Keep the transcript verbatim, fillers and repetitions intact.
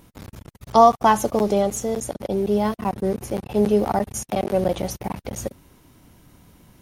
All classical dances of India have roots in Hindu arts and religious practices.